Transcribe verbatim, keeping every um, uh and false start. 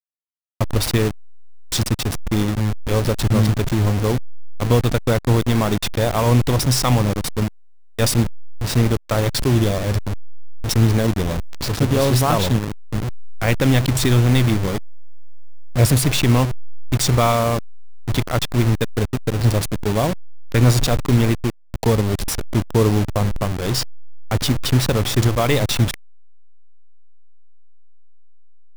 a prostě třicet šest, jo, začínal jsem točit Honzou a bylo to takové jako hodně maličké, ale on to vlastně samo nerostlo. Já jsem se někdo ptá, jak jsi to udělal, já, říkám, já jsem nic neudělal, co se dělalo zvláštně. A je tam nějaký přirozený vývoj. Já jsem si všiml, i třeba u těch áčkových interpretů, které jsem zastupoval, tak na začátku měli tu korvu, tu korvu pan, pan Bass a čím, čím se rozšiřovali a čím